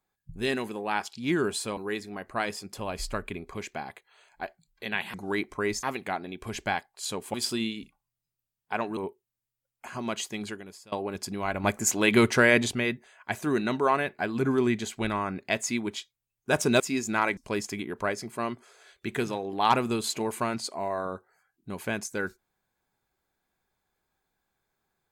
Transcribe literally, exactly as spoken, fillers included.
Then over the last year or so, I'm raising my price until I start getting pushback. I, and I have great praise. I haven't gotten any pushback so far. Obviously, I don't really know how much things are going to sell when it's a new item. Like this Lego tray I just made, I threw a number on it. I literally just went on Etsy, which that's another, Etsy is not a place to get your pricing from because a lot of those storefronts are, no offense, they're